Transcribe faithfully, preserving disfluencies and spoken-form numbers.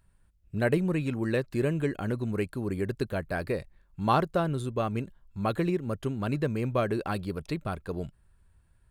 நடைமுறையில் உள்ள திறன்கள் அணுகுமுறைக்கு ஒரு எடுத்துக்காட்டாக மார்த்தா நுசுபாமின் மகளிர் மற்றும் மனித மேம்பாடு ஆகியவற்றைப் பார்க்கவும்.